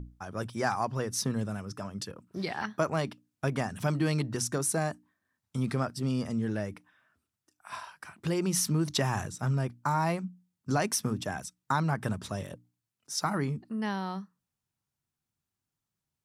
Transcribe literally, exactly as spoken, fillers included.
I'm like, yeah, I'll play it sooner than I was going to. Yeah. But like, again, if I'm doing a disco set and you come up to me and you're like, oh, God, play me smooth jazz. I'm like, I like smooth jazz. I'm not going to play it. Sorry. No.